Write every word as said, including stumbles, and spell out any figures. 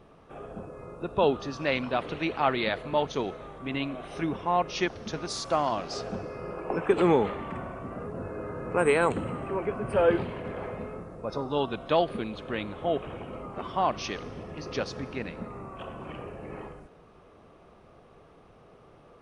The boat is named after the R A F motto, meaning through hardship to the stars. Look at them all. Bloody hell. Do you want to give the tow? But although the dolphins bring hope, the hardship is just beginning.